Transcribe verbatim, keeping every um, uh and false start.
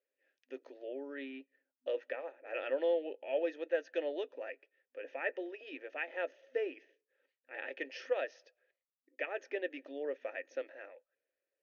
the glory of God. I don't know always what that's going to look like, but if I believe, if I have faith, I, I can trust God's going to be glorified somehow.